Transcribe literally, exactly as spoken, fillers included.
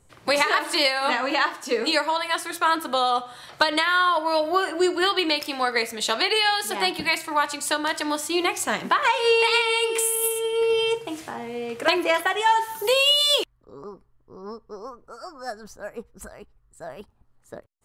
We have to. Yeah, we have to. You're holding us responsible. But now we'll, we'll, we will be making more Grace and Michelle videos. So yeah. thank you guys for watching so much, and we'll see you next time. Bye. Thanks. Thanks, bye. Gracias. Adios. Ooh, ooh, ooh, ooh, I'm sorry. I'm sorry. Sorry. Sorry.